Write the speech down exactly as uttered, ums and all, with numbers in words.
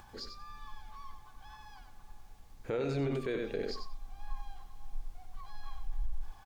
Hören Sie mit Fairplex.